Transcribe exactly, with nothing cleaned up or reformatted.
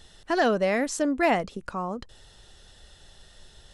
"Hello there, some bread," he called.